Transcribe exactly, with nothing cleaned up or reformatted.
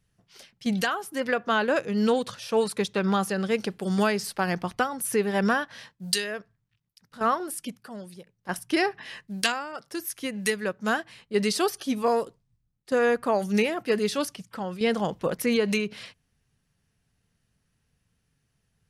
Puis dans ce développement-là, une autre chose que je te mentionnerai que pour moi est super importante, c'est vraiment de prendre ce qui te convient. Parce que dans tout ce qui est développement, il y a des choses qui vont te convenir, puis il y a des choses qui ne te conviendront pas. Tu sais, il y a des...